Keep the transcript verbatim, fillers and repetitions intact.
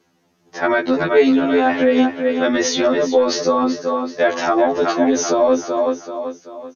تمدن بینی نهرین و مصریان باستان در تمام طول سال